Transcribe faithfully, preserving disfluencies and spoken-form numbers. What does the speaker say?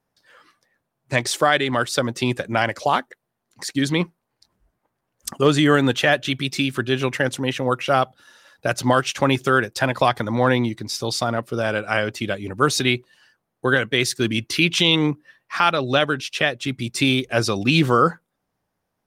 Next Friday, March seventeenth at nine o'clock. Excuse me. Those of you who are in the chat, G P T for Digital Transformation Workshop, that's March twenty-third at ten o'clock in the morning. You can still sign up for that at I O T dot university. We're going to basically be teaching how to leverage Chat G P T as a lever